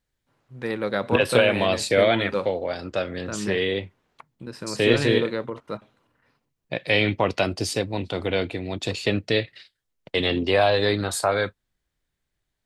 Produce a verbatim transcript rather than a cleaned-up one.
de lo que De sus aporta en, en este emociones, pues, mundo weón, también, también, sí. de sus Sí, emociones y de sí. lo que aporta. Es es importante ese punto. Creo que mucha gente en el día de hoy no sabe